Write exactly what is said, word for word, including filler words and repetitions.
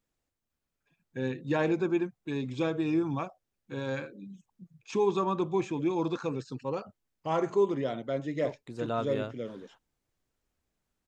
E, yaylada benim e, güzel bir evim var. E, Çoğu zaman da boş oluyor. Orada kalırsın falan. Harika olur yani. Bence gel. Çok güzel Çok abi güzel bir ya. plan olur.